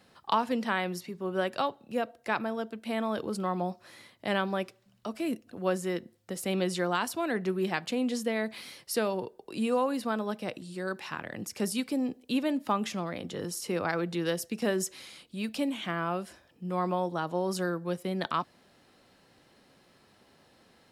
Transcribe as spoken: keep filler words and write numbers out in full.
Oftentimes people will be like, oh, yep, got my lipid panel. It was normal. And I'm like, okay, was it the same as your last one or do we have changes there? So you always want to look at your patterns because you can, even functional ranges too, I would do this because you can have normal levels or within op-